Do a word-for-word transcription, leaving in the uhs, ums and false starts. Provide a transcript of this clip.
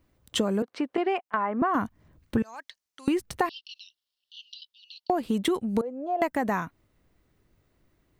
ᱪᱚᱞᱚᱛ ᱪᱤᱛᱟᱹᱨ ᱨᱮ ᱟᱭᱢᱟ ᱯᱞᱚᱴ ᱴᱩᱭᱤᱥᱴ ᱛᱟᱦᱮᱸ ᱠᱟᱱᱟ ᱾ ᱤᱧ ᱫᱚ ᱚᱱᱟ ᱠᱚ ᱦᱤᱡᱩᱜ ᱵᱟᱹᱧ ᱧᱮᱞ ᱟᱠᱟᱫᱟ ᱾